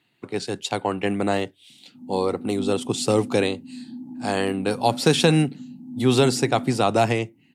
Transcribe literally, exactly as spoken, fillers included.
कैसे अच्छा कंटेंट बनाएं और अपने यूज़र्स को सर्व करें। एंड ऑब्सेशन यूज़र्स से काफ़ी ज़्यादा है,